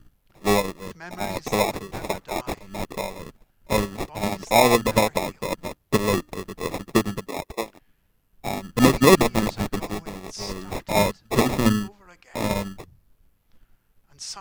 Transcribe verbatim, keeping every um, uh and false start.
Memories never die. Bodies never heal.